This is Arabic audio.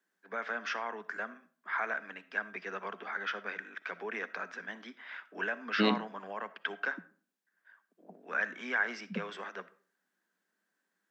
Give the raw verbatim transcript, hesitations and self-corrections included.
وبقى فاهم شعره اتلم حلق من الجنب كده برضو حاجة شبه الكابوريا بتاعت زمان دي، ولم شعره مم. من ورا بتوكة، وقال ايه عايز يتجوز واحدة